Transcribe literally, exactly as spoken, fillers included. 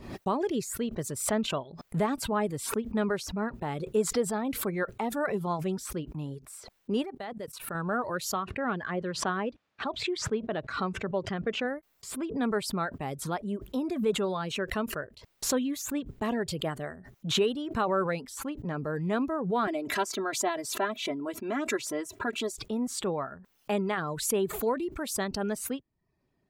Quality sleep is essential. That's why the Sleep Number Smart Bed is designed for your ever-evolving sleep needs. Need a bed that's firmer or softer on either side? Helps you sleep at a comfortable temperature? Sleep Number Smart Beds let you individualize your comfort, so you sleep better together. J D Power ranks Sleep Number number one in customer satisfaction with mattresses purchased in-store. And now, save forty percent on the Sleep